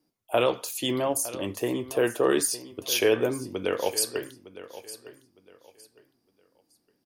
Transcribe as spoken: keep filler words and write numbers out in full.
Adult females maintain territories but share them with their offspring.